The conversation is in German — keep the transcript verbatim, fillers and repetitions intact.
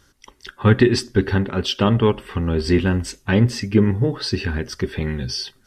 Heute ist bekannt als Standort von Neuseelands einzigem Hochsicherheitsgefängnis.